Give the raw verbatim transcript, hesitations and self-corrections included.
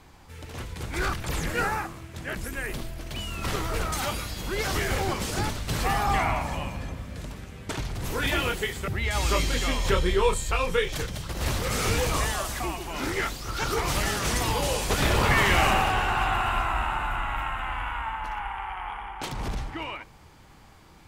Detonate! Reality, sir. Reality Submission show. Shall be your salvation. Air combo. Good.